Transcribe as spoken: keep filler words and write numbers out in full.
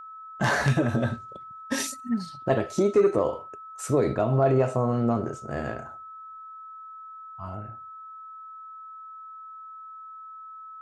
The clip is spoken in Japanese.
なんか聞いてると、すごい頑張り屋さんなんですね。はい。